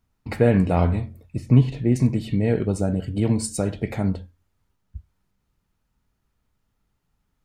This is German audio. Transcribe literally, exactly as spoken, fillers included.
In Quellenlage ist nicht wesentlich mehr über seine Regierungszeit bekannt.